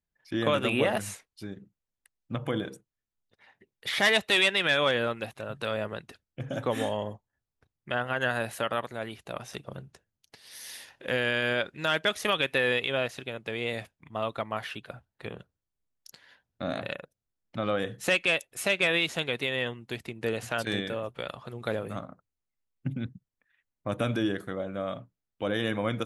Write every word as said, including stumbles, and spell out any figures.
Sí, Code Geass. Geass. Sí. No spoilers. Ya lo estoy viendo y me duele dónde está, no te voy a mentir. Como me dan ganas de cerrar la lista, básicamente. Eh, no, el próximo que te iba a decir que no te vi es Madoka Mágica. Que, Ah, eh, no lo vi. sé que, sé que dicen que tiene un twist interesante y Sí, todo, pero nunca lo vi. no. Bastante viejo igual, no. Por ahí en el momento